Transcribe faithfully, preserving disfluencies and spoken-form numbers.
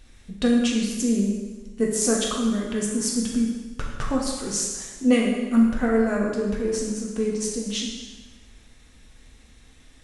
Don't you see that such conduct as this would be preposterous, nay, unparalleled in persons of their distinction?